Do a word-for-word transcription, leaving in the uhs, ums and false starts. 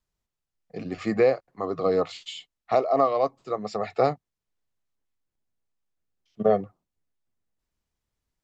اللي فيه داء ما بيتغيرش. هل انا غلطت لما سامحتها؟ اشمعنى؟